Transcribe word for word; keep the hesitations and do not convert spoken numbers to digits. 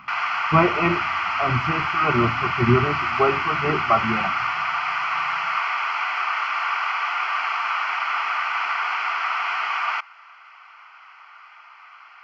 Fue el ancestro de los posteriores güelfos de Baviera.